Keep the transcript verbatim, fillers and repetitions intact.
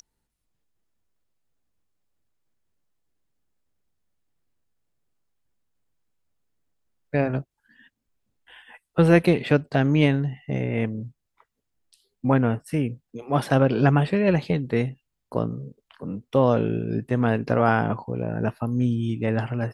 Claro. O sea que yo también, eh, bueno, sí, vamos a ver, la mayoría de la gente con, con todo el tema del trabajo, la, la familia, las relaciones,